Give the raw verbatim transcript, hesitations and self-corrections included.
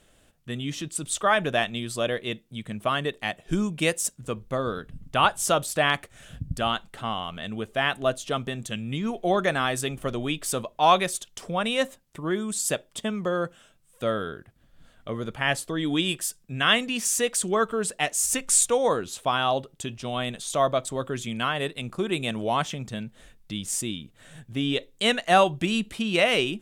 then you should subscribe to that newsletter. It you can find it at who gets the bird dot substack dot com. And with that, let's jump into new organizing for the weeks of August twentieth through September third. Over the past three weeks, ninety-six workers at six stores filed to join Starbucks Workers United, including in Washington, D C. The M L B P A